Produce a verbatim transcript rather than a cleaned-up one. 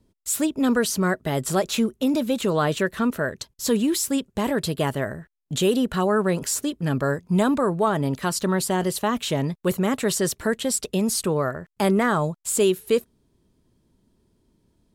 Sleep Number Smart Beds let you individualize your comfort so you sleep better together. J D Power ranks Sleep Number number one in customer satisfaction with mattresses purchased in-store. And now, save fifty